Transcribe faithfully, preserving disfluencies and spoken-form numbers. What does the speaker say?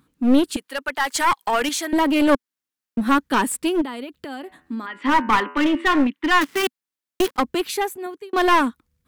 मी चित्रपटाच्या ऑडिशनला गेलो. हा कास्टिंग डायरेक्टर माझा बालपणीचा मित्र असेल ही अपेक्षाच नव्हती मला.